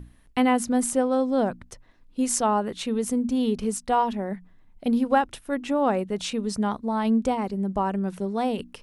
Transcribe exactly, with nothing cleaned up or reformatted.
And as Messala looked, he saw that she was indeed his daughter, and he wept for joy that she was not lying dead in the bottom of the lake.